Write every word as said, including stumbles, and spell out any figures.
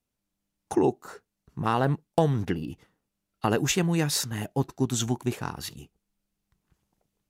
Kluk málem omdlí, ale už je mu jasné, odkud zvuk vychází.